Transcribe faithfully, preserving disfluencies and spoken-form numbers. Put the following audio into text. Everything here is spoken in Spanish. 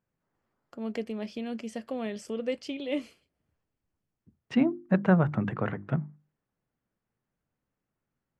Como que te imagino quizás como en el sur de Chile. Sí, está bastante correcto.